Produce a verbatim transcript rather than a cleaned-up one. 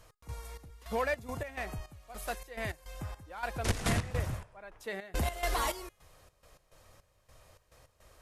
थोड़े झूठे हैं पर सच्चे हैं, यार कमी है मेरे पर अच्छे हैं मेरे भाई।